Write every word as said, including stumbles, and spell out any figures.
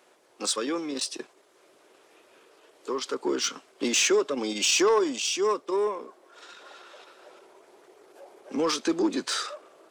на своем месте. Тоже такое же. И еще там, и еще, и еще, то может и будет